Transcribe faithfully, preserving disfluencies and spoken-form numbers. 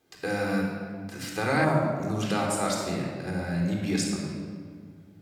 Э, т вторая нужда о Царстве, э, Небесном.